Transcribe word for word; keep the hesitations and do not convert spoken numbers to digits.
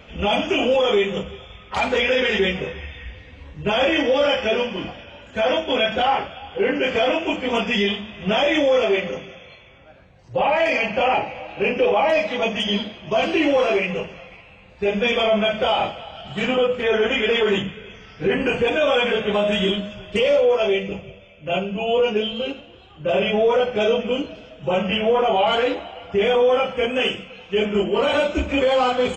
நன்று ஊற வேண்டும், அந்த இடைவெளி வேண்டும். நரி ஓர கரும்பு, கரும்பு நட்டால் ரெண்டு கரும்புக்கு மத்தியில் நரி ஓட வேண்டும். வாழை நட்டால் ரெண்டு வாழைக்கு மத்தியில் வண்டி ஓட வேண்டும். தென்னை மரம் நட்டால் இருபத்தி ஏழு அடி இடைவெளி, ரெண்டு தென்னை மரங்களுக்கு மத்தியில் தேர் ஓட வேண்டும். நன்கூர நெல்லு, நரி ஓட கரும்பு, வண்டி ஓட வாழை, தேரோட தென்னை என்று உலகத்துக்கு வேளாண்மை